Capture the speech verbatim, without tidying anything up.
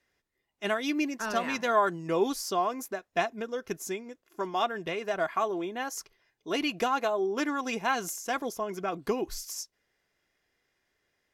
And are you meaning to oh, tell yeah. me there are no songs that Bette Midler could sing from modern day that are Halloween-esque? Lady Gaga literally has several songs about ghosts.